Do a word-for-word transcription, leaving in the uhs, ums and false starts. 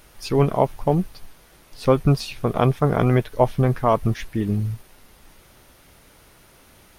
Situation aufkommt, sollten Sie von Anfang an mit offenen Karten spielen.